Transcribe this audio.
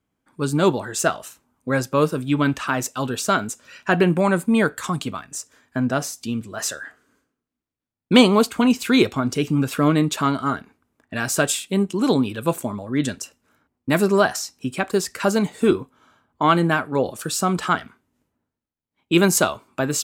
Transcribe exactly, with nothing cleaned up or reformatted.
was noble herself, whereas both of Yuwen Tai's elder sons had been born of mere concubines, and thus deemed lesser. Ming was twenty-three upon taking the throne in Chang'an, and as such in little need of a formal regent. Nevertheless, he kept his cousin Hu on in that role for some time. Even so, by the